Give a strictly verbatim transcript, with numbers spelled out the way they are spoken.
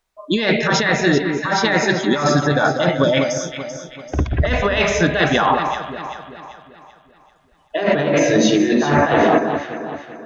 因为它现在是它现在是主要是这个 F X，F X 代表 F X 其实它代表